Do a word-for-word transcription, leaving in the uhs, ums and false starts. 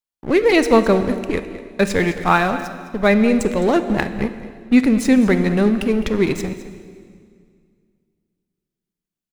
We may as well go with you, asserted Files, for by means of the love magnet, you can soon bring the Gnome King to reason.